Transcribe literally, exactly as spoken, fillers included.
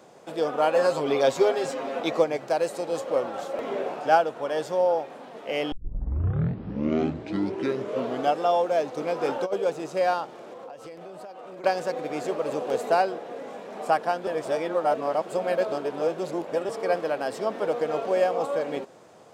De honrar esas obligaciones y conectar estos dos pueblos. Claro, por eso el culminar la obra del túnel del Toyo, así sea haciendo un, un gran sacrificio presupuestal, sacando el exagero las normas donde no es los gobiernos que eran de la nación, pero que no podíamos permitir.